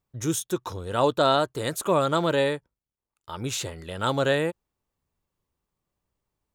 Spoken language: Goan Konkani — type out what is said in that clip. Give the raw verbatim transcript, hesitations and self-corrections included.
ज्युस्त खंय रावता तेंच कळना मरे. आमी शेणले ना मरे?